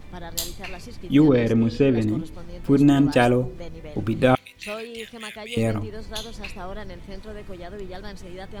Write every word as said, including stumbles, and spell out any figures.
Para realizar las inscripciones Museveni, Furnam Chalo, Ubida. Soy Gema Cayo, veintidós grados hasta ahora en el centro de Collado Villalba. Enseguida te